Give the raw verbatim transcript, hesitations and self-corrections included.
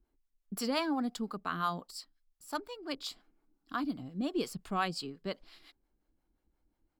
Today I want to talk about something which, I don't know, maybe it surprised you, but